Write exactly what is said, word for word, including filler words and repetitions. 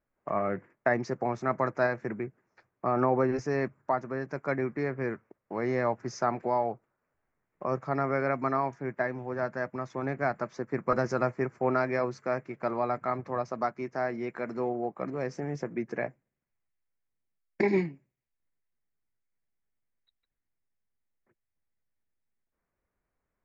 Time से पहुंचना पड़ता है फिर भी। अ, नौ बजे से पाँच बजे तक का ड्यूटी है, फिर वही है, ऑफिस शाम को आओ और खाना वगैरह बनाओ, फिर टाइम हो जाता है अपना सोने का। तब से फिर पता चला, फिर फोन आ गया उसका कि कल वाला काम थोड़ा सा बाकी था, ये कर दो वो कर दो, ऐसे में सब बीत रहा है।